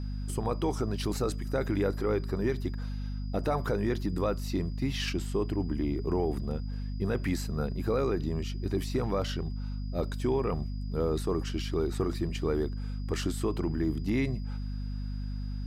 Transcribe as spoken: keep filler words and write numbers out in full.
Суматоха, начался спектакль, я открываю конвертик, а там в конверте двадцать семь тысяч шестьсот рублей ровно. И написано: Николай Владимирович, это всем вашим актерам, сорок шесть человек, сорок семь человек, по шестьсот рублей в день.